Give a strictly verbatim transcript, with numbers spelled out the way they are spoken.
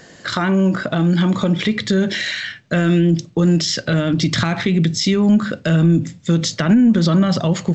krank, ähm, haben Konflikte. Ähm, und äh, die tragfähige Beziehung ähm, wird dann besonders aufgerufen,